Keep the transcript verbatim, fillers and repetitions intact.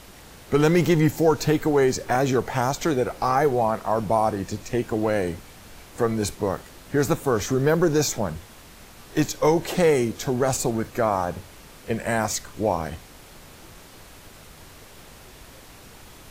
But let me give you four takeaways as your pastor that I want our body to take away from this book. Here's the first. Remember this one. It's okay to wrestle with God and ask why.